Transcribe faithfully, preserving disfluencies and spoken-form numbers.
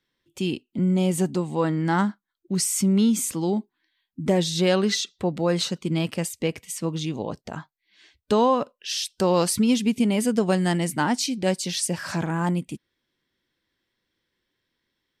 Ti nezadovoljna u smislu da želiš poboljšati neke aspekte svog života. To što smiješ biti nezadovoljna ne znači da ćeš se hraniti